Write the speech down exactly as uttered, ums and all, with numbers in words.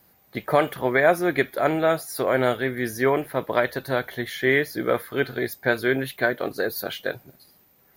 Die Kontroverse gibt Anlass zu einer Revision verbreiteter Klischees über Friedrichs Persönlichkeit und Selbstverständnis.